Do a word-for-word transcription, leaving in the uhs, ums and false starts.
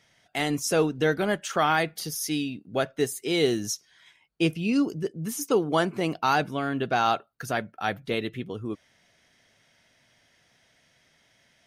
And so they're going to try to see what this is. If you, th- this is the one thing I've learned about, because I've, I've dated people who